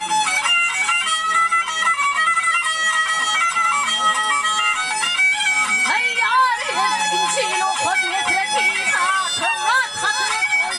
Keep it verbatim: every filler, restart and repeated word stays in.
哎呀，这个亲戚老婆爹是替他疼啊，他